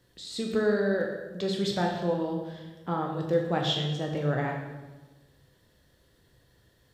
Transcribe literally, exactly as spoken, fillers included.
super disrespectful um, with their questions that they were at.